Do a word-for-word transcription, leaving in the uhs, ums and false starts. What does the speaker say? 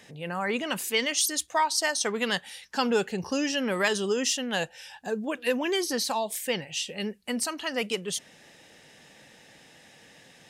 You know, are you going to finish this process? Are we going to come to a conclusion, a resolution? A, a, what, when is this all finished? And, and sometimes I get distracted.